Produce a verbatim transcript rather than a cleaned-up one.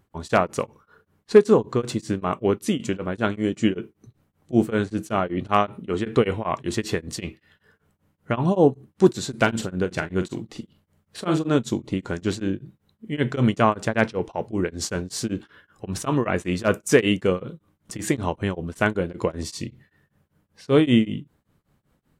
往下走。所以这首歌其实蛮，我自己觉得蛮像音乐剧的部分是在于它有些对话，有些前进，然后不只是单纯的讲一个主题。虽然说那个主题可能就是因为歌名叫加加酒跑步人生，是我们 summarize 一下这一个即兴好朋友我们三个人的关系，所以